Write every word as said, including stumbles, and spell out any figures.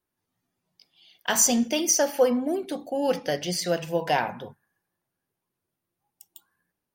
A sentença foi muito curta, disse o advogado.